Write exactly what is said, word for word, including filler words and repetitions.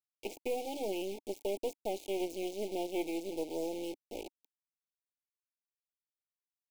Experimentally, the surface pressure is usually measured using the Wollemy plate.